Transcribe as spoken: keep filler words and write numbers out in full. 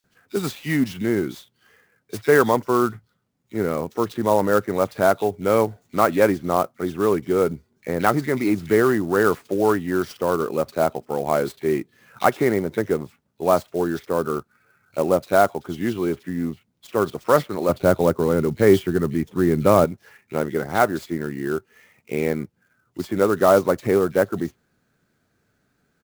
This is huge news. Is Thayer Mumford, you know, first-team All-American left tackle? No, not yet. He's not, but he's really good. And now he's going to be a very rare four-year starter at left tackle for Ohio State. I can't even think of the last four-year starter at left tackle, because usually if you start as a freshman at left tackle like Orlando Pace, you're going to be three and done. You're not even going to have your senior year. And we've seen other guys like Taylor Decker be